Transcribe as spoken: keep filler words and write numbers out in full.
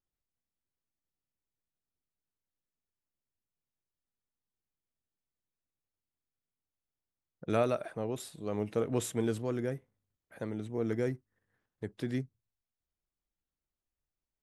لا لا، احنا بص زي ما قلت لك، بص من الاسبوع اللي جاي، احنا من الاسبوع اللي جاي نبتدي.